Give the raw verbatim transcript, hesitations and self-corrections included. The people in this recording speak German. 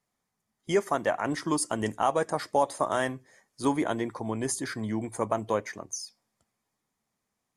Hier fand er Anschluss an den Arbeitersportverein sowie an den Kommunistischen Jugendverband Deutschlands.